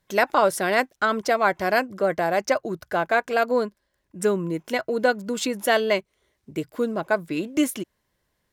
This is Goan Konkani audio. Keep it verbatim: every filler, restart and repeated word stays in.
फाटल्या पावसाळ्यांत आमच्या वाठारांत गटाराच्या उदकाकाक लागून जमनींतलें उदक दूशीत जाल्लें देखून म्हाका वीट दिसली.